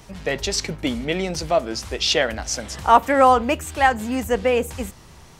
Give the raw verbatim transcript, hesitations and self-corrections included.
there just could be millions of others that share in that sentiment. After all, Mixcloud's user base is